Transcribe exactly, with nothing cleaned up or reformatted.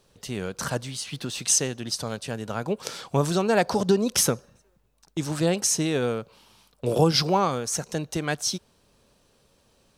été euh, traduit suite au succès de l'Histoire naturelle des dragons. On va vous emmener à la cour d'Onyx et vous verrez que c'est, euh, on rejoint euh, certaines thématiques